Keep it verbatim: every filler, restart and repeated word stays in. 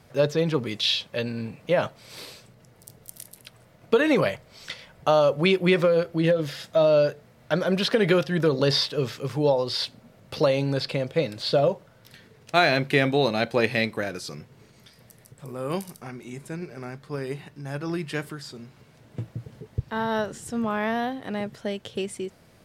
that's Angel Beach, and yeah. But anyway, uh, we we have a we have. Uh, I'm I'm just gonna go through the list of, of who all is playing this campaign. So, hi, I'm Campbell, and I play Hank Radisson. Hello, I'm Ethan, and I play Natalie Jefferson. Uh, Samara, and I play Casey.